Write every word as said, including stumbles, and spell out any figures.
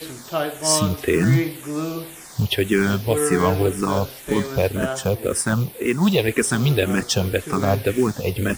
szintén. Úgyhogy masszívan hozza a pont per meccset. Azt hiszem, én úgy emlékeztem, minden meccsen betalált, de volt egy meccs,